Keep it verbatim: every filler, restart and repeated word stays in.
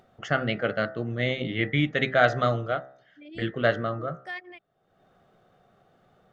नुकसान नहीं करता। तो मैं ये भी तरीका आजमाऊंगा, बिल्कुल आजमाऊंगा।